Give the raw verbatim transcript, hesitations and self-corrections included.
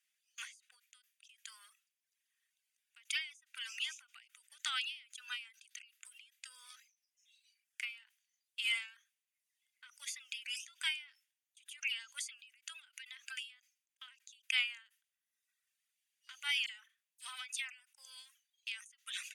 Mas Putut gitu. Padahal ya sebelumnya bapak ibuku taunya ya cuma yang di Tribun itu. Kayak ya aku sendiri tuh kayak jujur ya aku sendiri tuh nggak pernah ngeliat lagi kayak apa ya wawancaraku yang sebelum